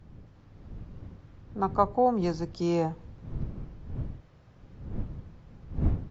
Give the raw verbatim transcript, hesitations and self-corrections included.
на каком языке